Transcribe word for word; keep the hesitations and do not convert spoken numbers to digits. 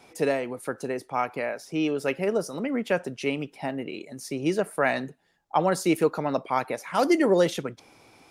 today for today's podcast. He was like, hey, listen, let me reach out to Jamie Kennedy and see. He's a friend. I want to see if he'll come on the podcast. How did your relationship with